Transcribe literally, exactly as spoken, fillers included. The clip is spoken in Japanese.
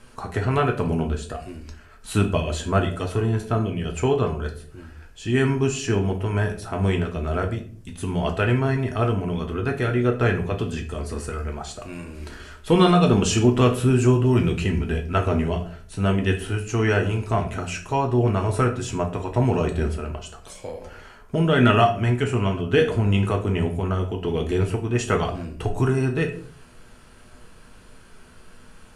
かけ離れたものでした。うん、スーパーは閉まり、ガソリンスタンドには長蛇の列。うん、支援物資を求め、寒い中並び、いつも当たり前にあるものがどれだけありがたいのかと実感させられました。うん、そんな中でも仕事は通常通りの勤務で、中には津波で通帳や印鑑、キャッシュカードを流されてしまった方も来店されました。はあ、本来なら免許証などで本人確認を行うことが原則でしたが、うん、特例で